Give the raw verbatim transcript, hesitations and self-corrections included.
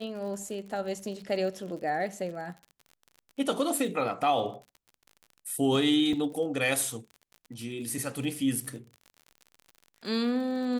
ou se talvez tu indicaria outro lugar, sei lá. Então, quando eu fui para Natal, foi no congresso de licenciatura em física. Hum,